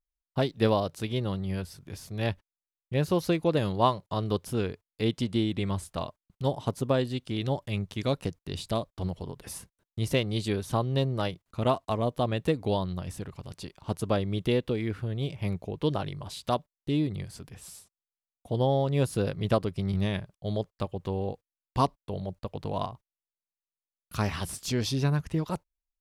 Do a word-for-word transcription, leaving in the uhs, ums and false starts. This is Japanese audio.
はい。では次のニュースですね。幻想水湖伝ワンアンドツー エイチディー リマスターの発売時期の延期が決定したとのことです。にせんにじゅうさんねん内から改めてご案内する形、発売未定というふうに変更となりましたっていうニュースです。このニュース見たときにね、思ったことを、パッと思ったことは、開発中止じゃなくてよかっ